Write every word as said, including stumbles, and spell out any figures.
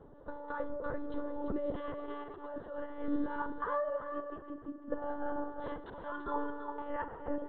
ragione tua sorella alla